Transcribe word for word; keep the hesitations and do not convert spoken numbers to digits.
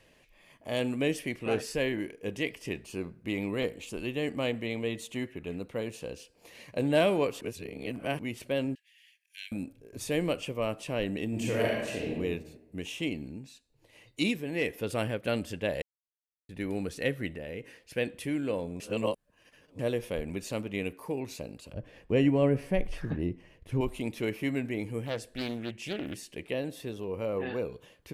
And most people right. are so addicted to being rich that they don't mind being made stupid in the process. And now what's we're seeing, in fact, we spend um, so much of our time interacting with machines, even if, as I have done today, to do almost every day, spent too long on a telephone with somebody in a call center, where you are effectively talking to a human being who has been reduced against his or her will to